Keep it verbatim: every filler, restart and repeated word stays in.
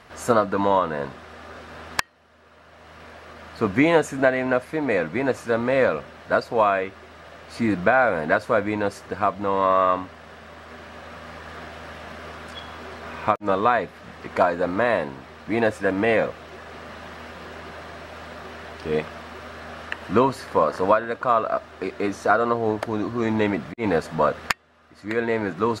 son of the morning. So Venus is not even a female. Venus is a male. That's why she is barren. That's why Venus have no um have no life, because it's a man. Venus is a male. Okay. Lucifer. So what do they call? Uh, it's I don't know who who who named it Venus, but its real name is Lucifer.